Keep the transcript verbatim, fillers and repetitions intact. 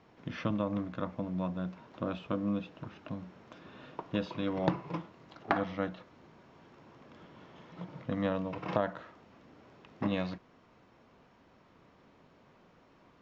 Еще данный микрофон обладает той особенностью, что если его держать примерно вот так, не